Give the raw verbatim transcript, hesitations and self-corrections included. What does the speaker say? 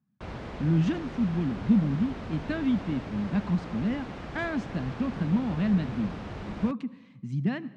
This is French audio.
Le jeune footballeur de Bondy est invité pour les vacances scolaires à un stage d'entraînement au Real Madrid. À l'époque, Zidane